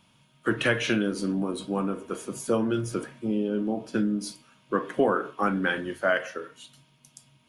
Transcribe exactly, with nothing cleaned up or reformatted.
Protectionism was one of the fulfillments of Hamilton's report on manufacturers.